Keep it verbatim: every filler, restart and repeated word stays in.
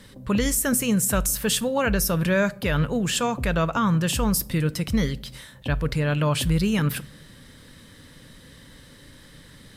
Polisens insats försvårades av röken orsakad av Anderssons pyroteknik, rapporterar Lars Virén.